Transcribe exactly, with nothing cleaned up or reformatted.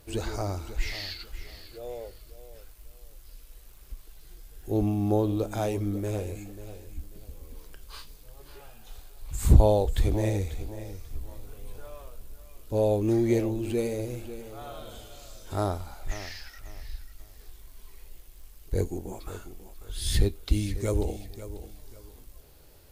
حشر ام الائمه فاطمه بانوی روز حشر. بگو با من صدیقه و